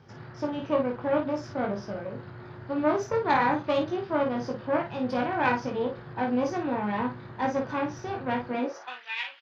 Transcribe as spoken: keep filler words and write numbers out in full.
so we could record this photo story. But most of all, thank you for the support and generosity of Miz Amora as a constant reference and guide